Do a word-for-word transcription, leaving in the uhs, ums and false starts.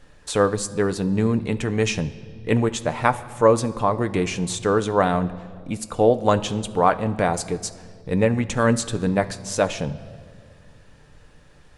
service there is a noon intermission, in which the half-frozen congregation stirs around, eats cold luncheons brought in baskets, and then returns to the next session.